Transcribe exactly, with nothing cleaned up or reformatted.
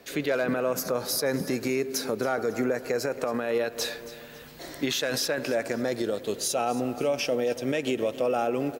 Figyelemmel azt a szent igét, a drága gyülekezet, amelyet Isten szent lelke megiratott számunkra, és amelyet megírva találunk